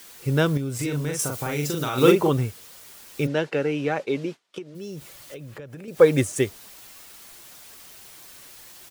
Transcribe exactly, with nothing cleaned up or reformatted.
हिन म्यूज़ियम में सफ़ाई जो नालो ई कोन्हे, इन करे इहा एॾी किनी ऐं गदली पई ॾिसे।